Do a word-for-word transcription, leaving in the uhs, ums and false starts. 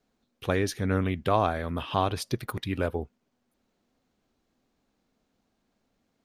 Players can only die on the hardest difficulty level.